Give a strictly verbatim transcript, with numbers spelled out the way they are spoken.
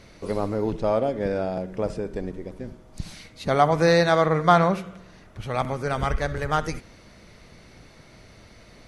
Lo que más me gusta ahora que da clase de tecnificación. Si hablamos de Navarro Hermanos, pues hablamos de una marca emblemática.